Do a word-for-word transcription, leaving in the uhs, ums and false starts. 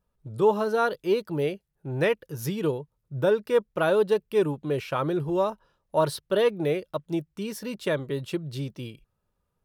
दो हजार एक में, नेट ज़ीरो दल के प्रायोजक के रूप में शामिल हुआ और स्प्रेग ने अपनी तीसरी चैंपियनशिप जीती।